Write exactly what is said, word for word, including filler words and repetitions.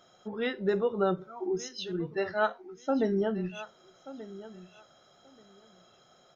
Forêt déborde un peu aussi sur les terrains saméniens du Sud.